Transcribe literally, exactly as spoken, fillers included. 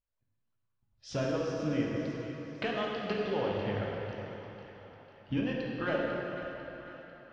Cyrus Smith cannot deploy here. Unit ready.